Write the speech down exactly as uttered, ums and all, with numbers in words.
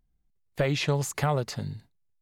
Facial skeleton.